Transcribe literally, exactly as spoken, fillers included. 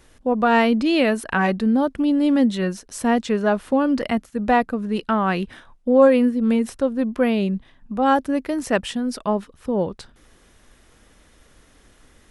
For by ideas I do not mean images such as are formed at the back of the eye or in the midst of the brain, but the conceptions of thought.